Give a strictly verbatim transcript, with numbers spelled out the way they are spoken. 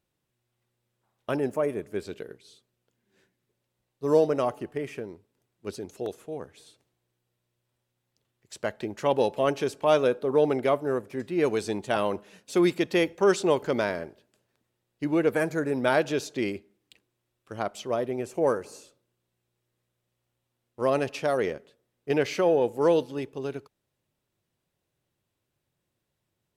uninvited visitors. The Roman occupation was in full force. Expecting trouble, Pontius Pilate, the Roman governor of Judea, was in town so he could take personal command. He would have entered in majesty, perhaps riding his horse or on a chariot, in a show of worldly political.